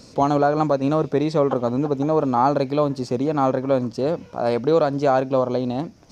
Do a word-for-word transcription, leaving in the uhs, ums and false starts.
போன விளாக்லாம் பார்த்தீங்கன்னா ஒரு பெரிய சோல் இருக்கும். அது வந்து பார்த்திங்கன்னா ஒரு நாலரை கிலோ வந்துச்சு, சரியாக நாலரை கிலோ இருந்துச்சு. அது எப்படியும் ஒரு அஞ்சு ஆறு கிலோ ஒரு லைனு.